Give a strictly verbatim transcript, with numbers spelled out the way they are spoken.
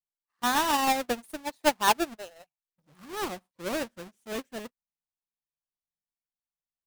Hi, thanks so much for having me. Yeah, of course. I'm so excited.